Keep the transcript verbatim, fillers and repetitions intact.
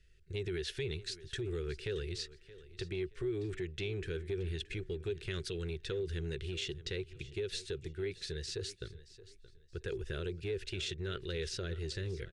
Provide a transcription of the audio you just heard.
Neither is Phoenix, the tutor of Achilles, to be approved or deemed to have given his pupil good counsel when he told him that he should take the gifts of the Greeks and assist them, but that without a gift he should not lay aside his anger.